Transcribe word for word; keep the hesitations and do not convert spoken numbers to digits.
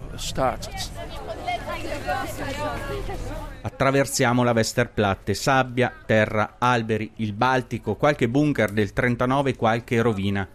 started. Attraversiamo la Westerplatte, sabbia, terra, alberi, il Baltico, qualche bunker del trentanove, qualche rovina.